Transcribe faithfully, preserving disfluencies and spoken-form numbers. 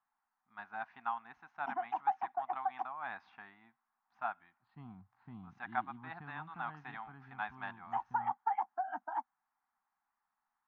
Mas a final necessariamente vai ser contra alguém da Oeste, aí, sabe? Sim, sim. Você acaba e, e perdendo, você né, o que seriam ver, finais exemplo, melhores.